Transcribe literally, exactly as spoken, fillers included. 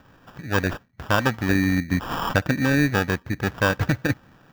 That is probably the second move, although people thought